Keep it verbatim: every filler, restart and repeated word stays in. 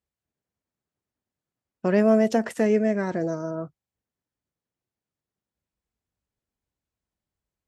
それはめちゃくちゃ夢があるな。